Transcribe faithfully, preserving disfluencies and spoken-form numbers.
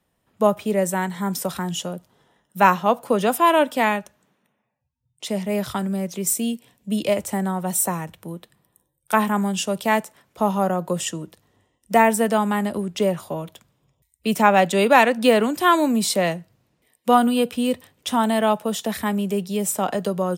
با پیرزن هم سخن شد. وهاب کجا فرار کرد؟ چهره خانم ادریسی بی‌اعتنا و سرد بود. قهرمان شوکت پاها را گشود. درز دامن او جر خورد. بی توجهی برات گرون تموم میشه. بانوی پیر چانه را پشت خمیدگی ساعد و بازو